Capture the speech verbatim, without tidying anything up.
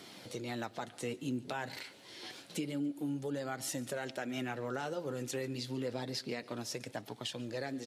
Tenía en la parte impar, tiene un, un bulevar central también arbolado, pero dentro de mis bulevares que ya conocen que tampoco son grandes.